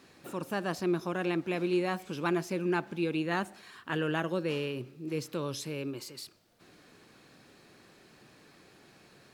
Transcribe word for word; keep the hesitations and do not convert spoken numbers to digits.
forzadas en mejorar la empleabilidad pues van a ser una prioridad a lo largo de, de estos eh, meses.